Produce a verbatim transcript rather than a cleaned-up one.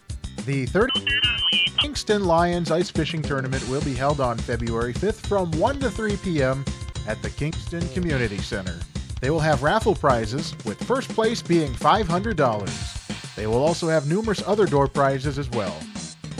The thirtieth Kingston Lions Ice Fishing Tournament will be held on February fifth from one to three p m at the Kingston Community Center. They will have raffle prizes, with first place being five hundred dollars. They will also have numerous other door prizes as well.